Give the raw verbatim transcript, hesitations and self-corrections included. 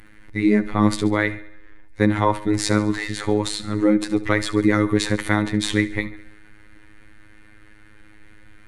The year passed away. Then Halfmoon saddled his horse and rode to the place where the ogress had found him sleeping.